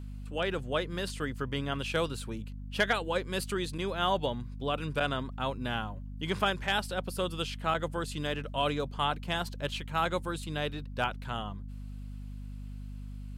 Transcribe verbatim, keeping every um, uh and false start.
Dwight of White Mystery for being on the show this week. Check out White Mystery's new album, Blood and Venom, out now. You can find past episodes of the Chicagoverse United audio podcast at chicagoverse united dot com.